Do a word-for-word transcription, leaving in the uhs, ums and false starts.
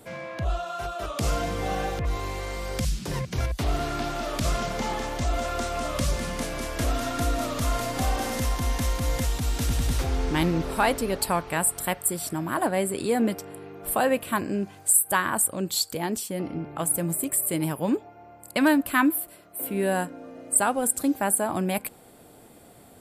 Mein heutiger Talkgast treibt sich normalerweise eher mit vollbekannten Stars und Sternchen aus der Musikszene herum. Immer im Kampf für sauberes Trinkwasser und mehr